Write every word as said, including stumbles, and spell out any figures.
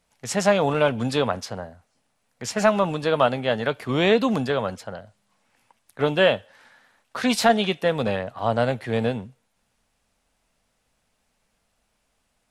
세상에 오늘날 문제가 많잖아요. 세상만 문제가 많은 게 아니라 교회에도 문제가 많잖아요. 그런데 크리스찬이기 때문에 아 나는 교회는